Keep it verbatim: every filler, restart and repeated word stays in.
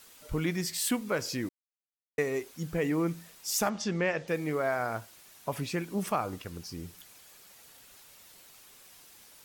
politisk subversiv øh, i perioden, samtidig med, at den jo er officielt ufarlig, kan man sige.